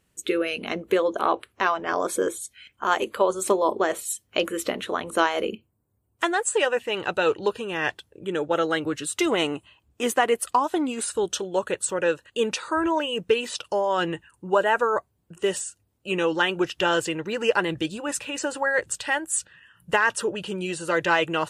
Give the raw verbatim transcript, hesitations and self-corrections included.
doing and build up our analysis, uh, it causes a lot less existential anxiety. And that's the other thing about looking at, you know, what a language is doing, is that it's often useful to look at sort of internally based on whatever this, you know, language does in really unambiguous cases where it's tense. That's what we can use as our diagnostic